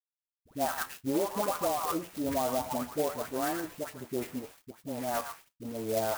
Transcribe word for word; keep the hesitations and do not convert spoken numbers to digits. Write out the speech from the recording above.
Now, you will come across H D M I one point four, but there is justification to point out in the uh,